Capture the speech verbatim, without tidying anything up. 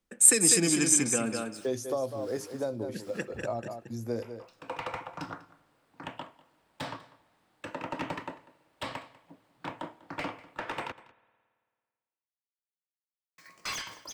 Sen işini bilirsin Kaan'cığım. Estağfurullah. Eskiden de o işler. Artık bizde...